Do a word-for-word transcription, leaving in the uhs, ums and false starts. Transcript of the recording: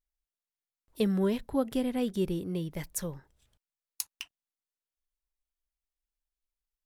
ĩmwe kuongerera igĩrĩ nĩ ithatũ.